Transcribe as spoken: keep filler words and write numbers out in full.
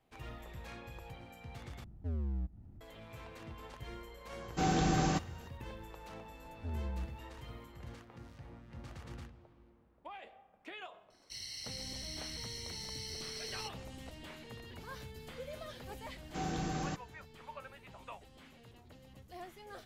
你向先啊！